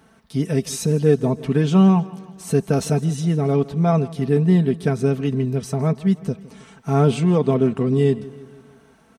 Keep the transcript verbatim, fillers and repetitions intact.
qui excellait dans tous les genres. C'est à Saint-Dizier, dans la Haute-Marne, qu'il est né le quinze avril mille neuf cent vingt-huit, un jour dans le grenier